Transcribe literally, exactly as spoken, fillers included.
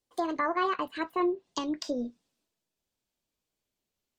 deren Baureihe als Hudson M K